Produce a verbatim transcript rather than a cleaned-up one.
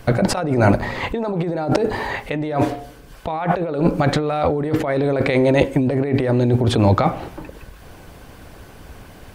ആക്കാൻ സാധിക്കുന്നതാണ്. ഇനി നമുക്ക് ഇതിനകത്ത് എന്ത് ചെയ്യാം, പാട്ടുകളും മറ്റുള്ള ഓഡിയോ ഫയലുകളൊക്കെ എങ്ങനെ ഇൻ്റഗ്രേറ്റ് ചെയ്യാമെന്നതിനെ കുറിച്ച് നോക്കാം.